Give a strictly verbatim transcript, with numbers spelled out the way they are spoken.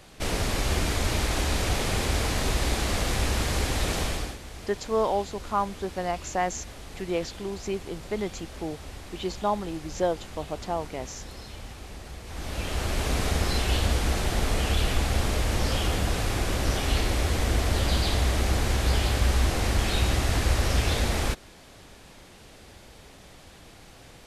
The tour also comes with an access to the exclusive infinity pool, which is normally reserved for hotel guests.